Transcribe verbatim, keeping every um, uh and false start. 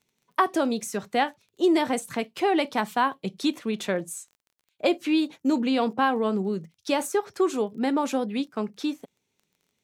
atomique sur Terre, il ne resterait que les cafards et Keith Richards. Et puis, n'oublions pas Ron Wood, qui assure toujours, même aujourd'hui, quand Keith